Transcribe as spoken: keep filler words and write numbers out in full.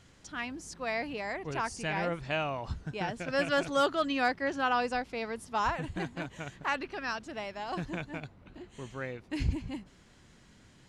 Times Square here to We're talk to you guys. Center of hell. Yes, for those of us local New Yorkers, not always our favorite spot. Had to come out today, though. We're brave.